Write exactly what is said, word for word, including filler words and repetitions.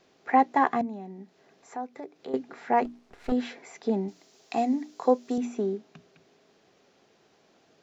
Prata Onion, Salted Egg Fried Fish Skin, and Kopi C.